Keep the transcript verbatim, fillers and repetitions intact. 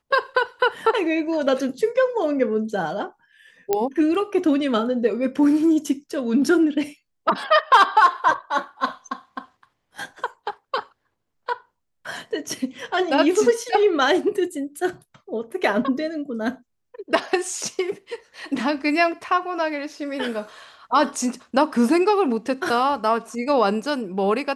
아니, 그리고 나 좀 충격 먹은 게 뭔지 알아? 뭐? 그렇게 돈이 많은데 왜 본인이 직접 운전을 해? 대체 아니 나 이 진짜, 호시민 마인드 진짜 어떻게 안 되는구나. 나 시, 나 그냥 타고나길 시민인가. 아, 진짜, 나 그 생각을 못했다. 나 지금 완전 머리가